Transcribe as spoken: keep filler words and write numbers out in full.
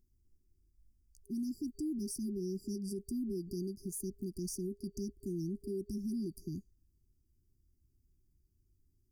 ঊনসত্তৰ বছৰ বয়সত জ্যোতিৰ্বৈজ্ঞানিক হিচাপ নিকাচৰ কিতাপকৰণ কৰোঁতাহাল লিখে।